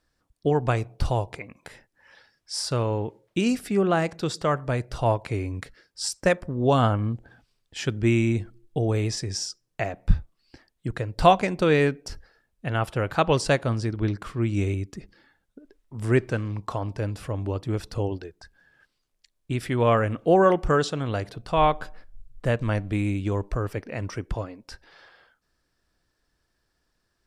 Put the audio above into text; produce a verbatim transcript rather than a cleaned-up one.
or by talking. So if you like to start by talking, step one should be Oasis app. You can talk into it, and after a couple of seconds, it will create written content from what you have told it. If you are an oral person and like to talk, that might be your perfect entry point.